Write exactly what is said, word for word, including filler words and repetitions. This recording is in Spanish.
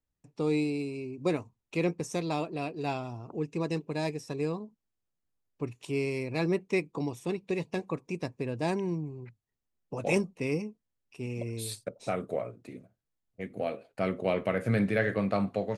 Estoy, bueno, quiero empezar la, la, la última temporada que salió, porque realmente como son historias tan cortitas, pero tan Buah, potentes, que... pues, tal cual, tío. Tal cual, tal cual. Parece mentira que con tan poco